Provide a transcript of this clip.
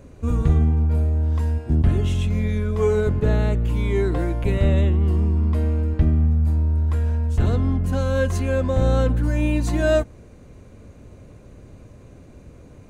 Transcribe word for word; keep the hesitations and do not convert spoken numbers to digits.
We wish you were back here again. Sometimes your mind dreams you're